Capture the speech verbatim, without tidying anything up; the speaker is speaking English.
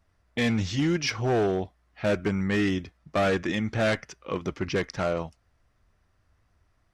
An huge hole had been made by the impact of the projectile.